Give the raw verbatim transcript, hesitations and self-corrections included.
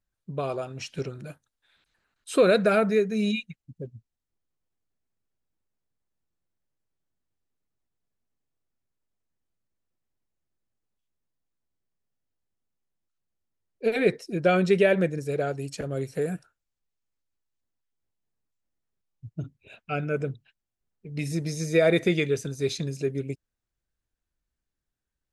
bağlanmış durumda. Sonra daha da da iyi gitti tabii. Evet, daha önce gelmediniz herhalde hiç Amerika'ya. Anladım. Bizi bizi ziyarete geliyorsunuz eşinizle birlikte.